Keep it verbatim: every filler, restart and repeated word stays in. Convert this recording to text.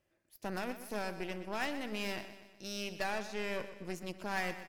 становятся билингвальными, и даже возникает